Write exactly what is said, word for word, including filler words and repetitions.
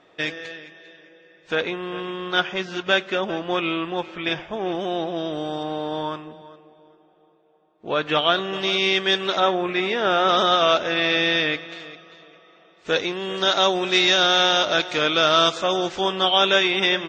فإن حزبك هم المفلحون واجعلني من أوليائك فإن أولياءك لا خوف عليهم